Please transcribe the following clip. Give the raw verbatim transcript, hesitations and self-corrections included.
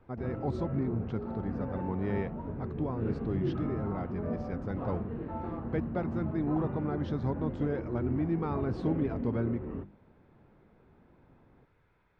Mať aj osobný účet, ktorý zadarmo nie je. Aktuálne stojí štyri eurá deväťdesiat centov. päť percentným úrokom navyše zhodnocuje len minimálne sumy, a to veľmi